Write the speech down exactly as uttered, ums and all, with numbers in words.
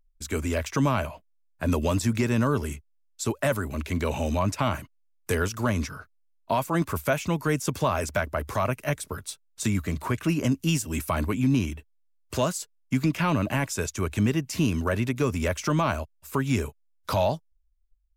go the extra mile, and the ones who get in early so everyone can go home on time. There's Grainger, offering professional-grade supplies backed by product experts so you can quickly and easily find what you need. Plus, you can count on access to a committed team ready to go the extra mile for you. Call,